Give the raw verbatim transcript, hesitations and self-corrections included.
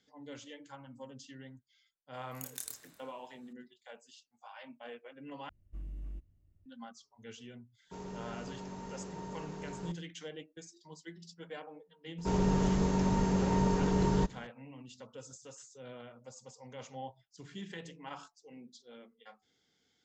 engagieren kann im Volunteering. Ähm, es, es gibt aber auch eben die Möglichkeit, sich im Verein bei, bei dem normalen mal zu engagieren. Äh, also ich, das gibt von ganz niedrigschwellig bis, ich muss wirklich die Bewerbung mit einem Lebenslauf schicken. Alle Möglichkeiten. Und ich glaube, das ist das, äh, was, was Engagement so vielfältig macht und äh, ja,